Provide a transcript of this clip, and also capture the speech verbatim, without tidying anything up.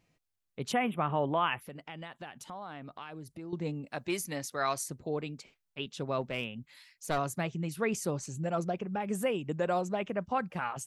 it changed my whole life. And, and at that time, I was building a business where I was supporting teacher wellbeing. So I was making these resources, and then I was making a magazine, and then I was making a podcast,